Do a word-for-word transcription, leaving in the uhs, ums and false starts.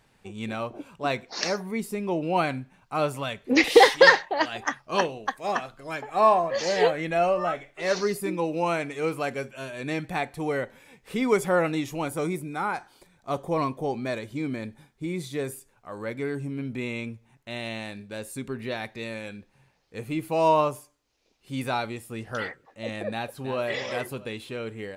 you know, like every single one, I was like, shit, like, oh, fuck, like, oh, damn, you know, like every single one, it was like a, a, an impact to where he was hurt on each one. So he's not a quote unquote meta-human. He's just a regular human being and that's super jacked. And if he falls, he's obviously hurt. And that's what, that's what they showed here.